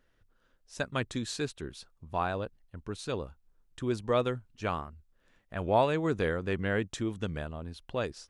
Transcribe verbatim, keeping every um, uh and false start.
sent my two sisters, Violet and Priscilla, to his brother John, and while they were there they married two of the men on his place.